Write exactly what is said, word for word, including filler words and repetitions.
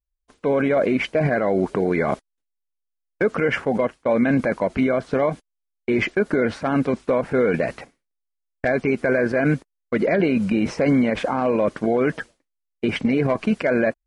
traktorja és teherautója. Ökrös fogattal mentek a piacra, és ökör szántotta a földet. Feltételezem, hogy eléggé szennyes állat volt, és néha ki kellett